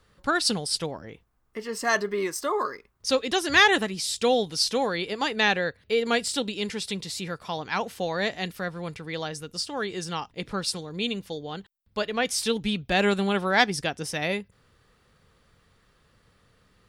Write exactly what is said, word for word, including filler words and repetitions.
personal story. It just had to be a story. So it doesn't matter that he stole the story. It might matter. It might still be interesting to see her call him out for it and for everyone to realize that the story is not a personal or meaningful one, but it might still be better than whatever Abby's got to say.